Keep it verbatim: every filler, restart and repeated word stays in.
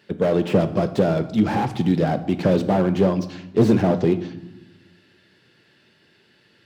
Bradley Chubb, but uh, you have to do that because Byron Jones isn't healthy.